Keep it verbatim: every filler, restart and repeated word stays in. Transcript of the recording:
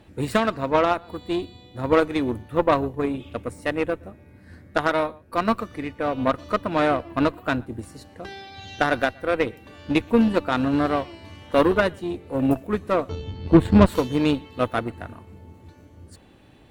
ଭୀଷଣ ଧବଳାକୃତି ଧବଳଗିରି ଊର୍ଦ୍ଧ୍ୱବାହୁ ହୋଇ ତପସ୍ୟା ନିରତ। ତାହାର କନକ କିରୀଟ ମର୍କତମୟ କନକ କାନ୍ତି ବିଶିଷ୍ଟ। ତାହାର ଗାତ୍ରରେ ନିକୁଞ୍ଜ କାନନର ତରୁରାଜି ଓ ମୁକୁଳିତ କୁସୁମ ଶୋଭିନୀ ଲତା ବିତାନ।